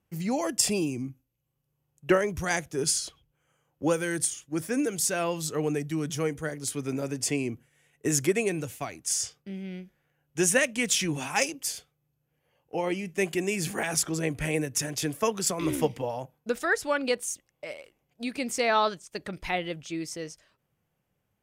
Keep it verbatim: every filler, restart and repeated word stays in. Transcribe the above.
If your team during practice, whether it's within themselves or when they do a joint practice with another team, is getting into fights, mm-hmm. does that get you hyped? Or are you thinking these rascals ain't paying attention? Focus on the football. The first one gets, you can say, oh, it's the competitive juices.